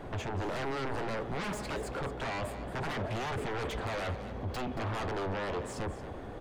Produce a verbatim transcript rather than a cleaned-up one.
mushrooms and onions, and the rest gets cooked off. Look at that beautiful rich color, deep mahogany red. It's so